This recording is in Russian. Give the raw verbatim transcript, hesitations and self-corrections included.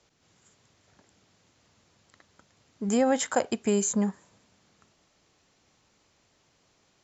девочка и песню